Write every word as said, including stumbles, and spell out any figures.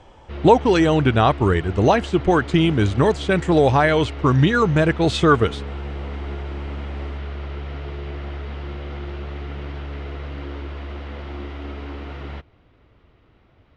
Locally owned and operated, the Life Support Team is North Central Ohio's premier medical service.